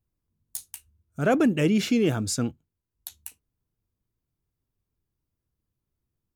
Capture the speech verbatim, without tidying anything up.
Rabin ɗari shi ne hamsin.